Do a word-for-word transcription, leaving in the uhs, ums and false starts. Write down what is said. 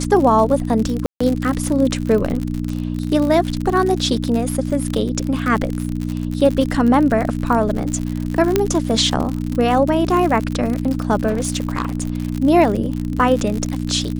the wall with Undie would be an absolute ruin. He lived but on the cheekiness of his gait and habits. He had become Member of Parliament, government official, railway director, and club aristocrat, merely by dint of cheek.